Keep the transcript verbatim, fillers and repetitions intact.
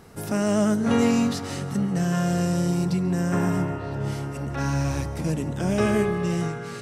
Found leaves the ninety-nine, and I couldn't earn it.